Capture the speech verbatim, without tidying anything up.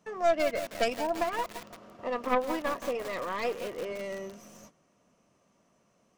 downloaded Fable Map, and I'm probably not saying that right. It is